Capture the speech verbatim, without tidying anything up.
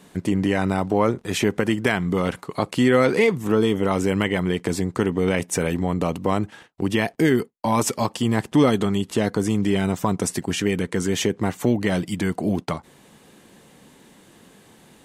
Indiánából, és ő pedig Dan Burke, akiről évről évre azért megemlékezünk körülbelül egyszer egy mondatban. Ugye ő az, akinek tulajdonítják az Indiana fantasztikus védekezését már Fogel idők óta.